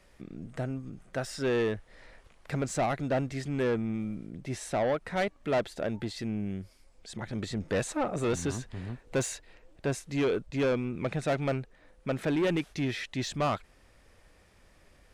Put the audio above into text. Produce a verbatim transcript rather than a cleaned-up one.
Dann, das äh, kann man sagen, dann diesen, ähm, die Sauerkeit bleibt ein bisschen, es macht ein bisschen besser. Also das mhm, ist, mhm. das, das die, die, man kann sagen, man, man verliert nicht die, die Geschmack.